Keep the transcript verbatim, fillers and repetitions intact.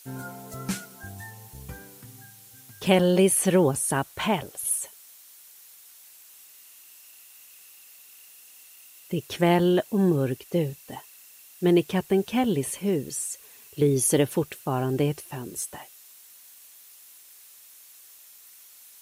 Kellys rosa päls. Det är kväll och mörkt ute, men i katten Kellys hus lyser det fortfarande i ett fönster.